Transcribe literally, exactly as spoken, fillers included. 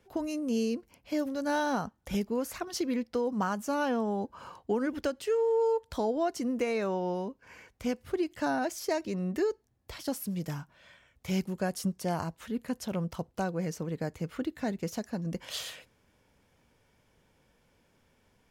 공익님, 혜영 누나, 대구 삼십일 도 맞아요. 오늘부터 쭉 더워진대요. 대프리카 시작인 듯 하셨습니다. 대구가 진짜 아프리카처럼 덥다고 해서 우리가 대프리카 이렇게 시작하는데